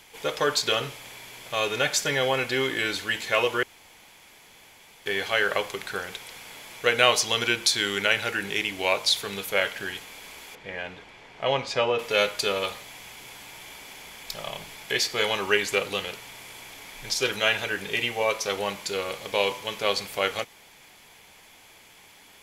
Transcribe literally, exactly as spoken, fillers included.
That part's done. Uh, the next thing I want to do is recalibrate a higher output current. Right now it's limited to nine hundred eighty watts from the factory, and I want to tell it that uh, um, basically I want to raise that limit. Instead of nine hundred eighty watts, I want uh, about one thousand five hundred.